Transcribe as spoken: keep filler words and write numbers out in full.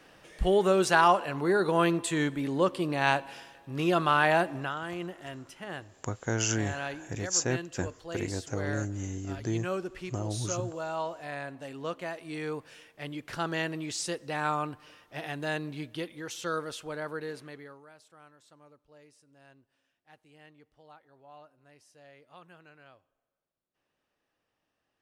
pull those out, and we're going to be looking at Nehemiah nine and ten. Покажи рецепты приготовления еды на ужин. And they look at you, and you come in and you sit down, and then you get your service, whatever it is, maybe a restaurant or some other place, and then at the end you pull out your wallet and they say, "Oh no, no, no.